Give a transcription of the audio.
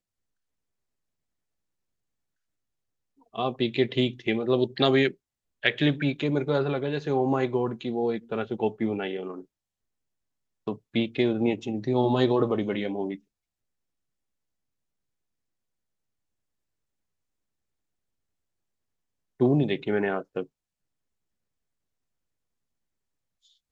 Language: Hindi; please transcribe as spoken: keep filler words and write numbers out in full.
हाँ पीके ठीक थी, मतलब उतना भी। एक्चुअली पीके मेरे को ऐसा लगा जैसे ओ माई गॉड की वो एक तरह से कॉपी बनाई है उन्होंने। तो पीके उतनी अच्छी नहीं थी, ओ माई गॉड बड़ी बढ़िया मूवी थी। टू नहीं देखी मैंने आज तक।